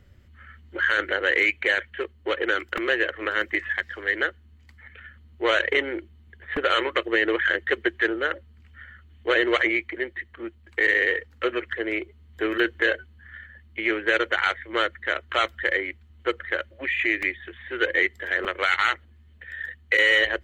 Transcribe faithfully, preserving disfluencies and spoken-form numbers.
maxaan dhahdaa ay gaarto waa inaan annaga run ahaantiis xakamayna waa in sida aan u dhaqmayno waxaan ka bedelnaa waa in wacyigelinta guud ee cudurkani dowladda iyo wasaaradda caafimaadka qaabka ay dadka ugu sheegayso sida ay tahay la raacaa ee